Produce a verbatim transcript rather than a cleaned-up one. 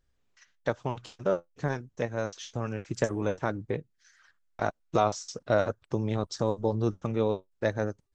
একটা ফোন কিনে দাও, এখানে দেখা যাচ্ছে সব ধরনের ফিচার গুলো থাকবে। প্লাস তুমি হচ্ছে ওর বন্ধুর সঙ্গে ও দেখা যাচ্ছে